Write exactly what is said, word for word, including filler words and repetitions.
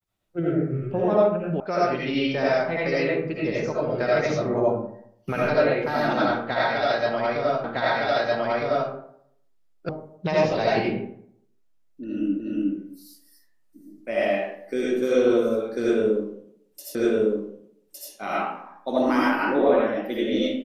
อืมเพราะว่าบทก็อยู่ดีจะให้ไปเล่นฟิตเนสก็คงจะไม่สำรวมมันก็เลยถ้าพลังกายก็อาจจะน้อยก็กายก็อาจจะน้อยก็น่าสนใจดีอืมอืมแต่คือคือคือคืออ่าพอมันมาหาโลกอะไรเนี่ยคืออย่างนี้